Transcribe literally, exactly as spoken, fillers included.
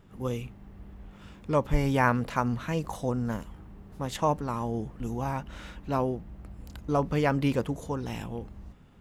เว้ยเราพยายามทำให้คนน่ะมาชอบเราหรือว่าเราเราพยายามดีกับทุกคนแล้ว